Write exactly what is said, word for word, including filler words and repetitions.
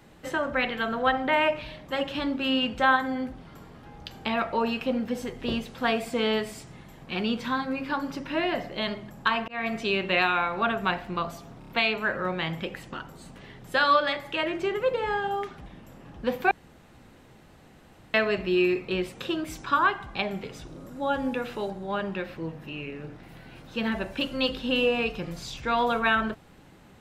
Celebrated on the one day. They can be done, or you can visit these places anytime you come to Perth, and I guarantee you they are one of my most favorite romantic spots. So let's get into the video. The first I share with you is Kings Park and this wonderful, wonderful view. You can have a picnic here, you can stroll around the